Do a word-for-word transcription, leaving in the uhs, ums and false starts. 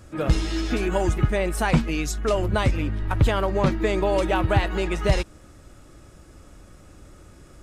P-holes depend tightly, explode nightly. I count on one thing, all y'all rap niggas that